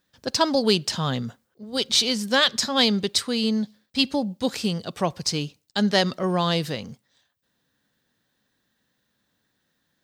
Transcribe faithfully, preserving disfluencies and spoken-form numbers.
the tumbleweed time, which is that time between people booking a property and them arriving.